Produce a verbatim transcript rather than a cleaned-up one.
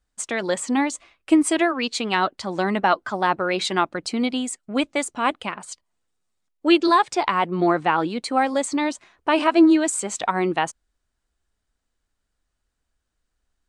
Listeners, consider reaching out to learn about collaboration opportunities with this podcast. We'd love to add more value to our listeners by having you assist our investors.